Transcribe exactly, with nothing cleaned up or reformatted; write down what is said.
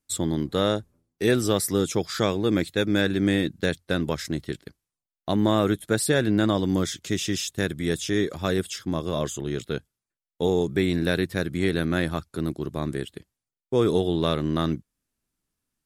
Sonunda Elzaslı çoxuşaqlı məktəb müəllimi dərddən başını itirdi. Amma rütbəsi əlindən alınmış keşiş tərbiyəçi hayıf çıxmağı arzulayırdı. O, beyinləri tərbiyə eləmək haqqını qurban verdi. Qoy oğullarından